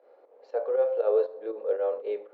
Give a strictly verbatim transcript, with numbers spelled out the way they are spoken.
Sakura flowers bloom around April.